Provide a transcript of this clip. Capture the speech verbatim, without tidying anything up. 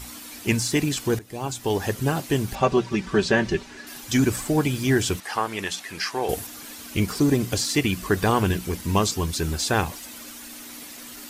In cities where the gospel had not been publicly presented due to forty years of communist control, including a city predominant with Muslims in the south.